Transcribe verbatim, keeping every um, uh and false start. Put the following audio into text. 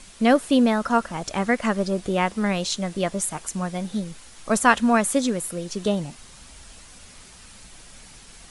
No female coquette ever coveted the admiration of the other sex more than he, or sought more assiduously to gain it.